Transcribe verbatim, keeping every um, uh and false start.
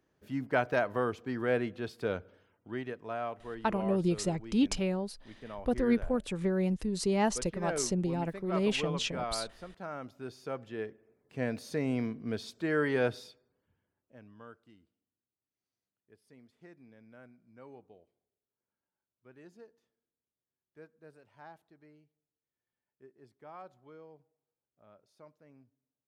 If you've got that verse, be ready just to read it loud where you are. I don't know the exact details, but the reports are very enthusiastic about symbiotic relationships. Sometimes this subject can seem mysterious and murky. It seems hidden and unknowable. But is it? Does, does it have to be? Is God's will uh, something